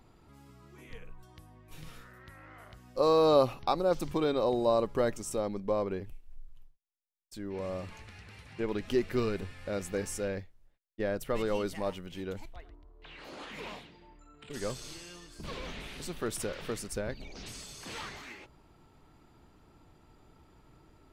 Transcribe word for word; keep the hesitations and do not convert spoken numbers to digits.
Uh, I'm gonna have to put in a lot of practice time with Babidi to uh, be able to get good, as they say. Yeah, it's probably always Majin Vegeta. There we go. There's the first, first attack.